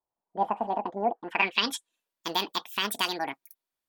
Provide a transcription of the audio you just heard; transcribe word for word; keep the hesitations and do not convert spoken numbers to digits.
Their success later continued in southern France and then at France-Italian border.